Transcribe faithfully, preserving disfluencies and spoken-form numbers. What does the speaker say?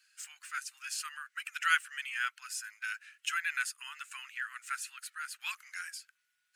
folk festival this summer, making the drive from Minneapolis and uh, joining us on the phone here on Festival Express. Welcome, guys.